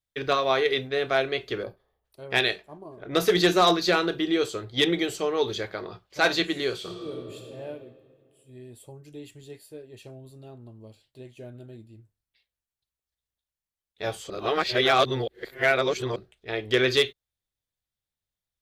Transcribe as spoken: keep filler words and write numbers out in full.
bir davayı eline vermek gibi. Evet, yani ama nasıl bir ceza alacağını biliyorsun. yirmi gün sonra olacak ama. Sadece biliyorsun. Bilmiyorum işte. Eğer e, sonucu değişmeyecekse yaşamamızın ne anlamı var? Direkt cehenneme gideyim. Ya sonra ama şey ya yani gelecek